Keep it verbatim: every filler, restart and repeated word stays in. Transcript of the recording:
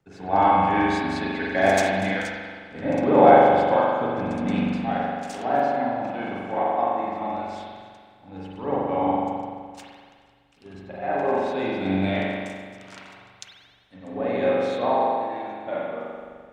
this lime juice and citric acid in here, and it will actually start cooking the meat. All right, the last thing I'm going to do before I pop these on this, on this grill bone is to add a little seasoning there in the way of salt and pepper.